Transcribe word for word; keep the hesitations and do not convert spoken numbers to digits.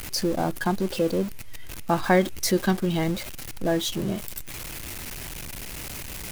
to a complicated or hard to comprehend large unit.